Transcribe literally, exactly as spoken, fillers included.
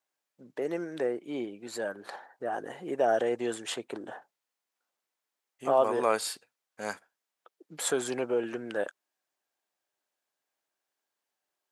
Benim de iyi, güzel. Yani idare ediyoruz bir şekilde. İyi Abi, vallahi. Heh. Sözünü böldüm de